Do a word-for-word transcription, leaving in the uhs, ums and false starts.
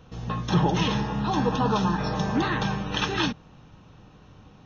Hold the plug on that. Now.